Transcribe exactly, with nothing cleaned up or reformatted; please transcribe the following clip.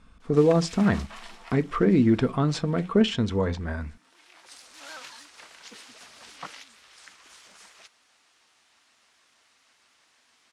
For the last time, I pray you to answer my questions, wise man.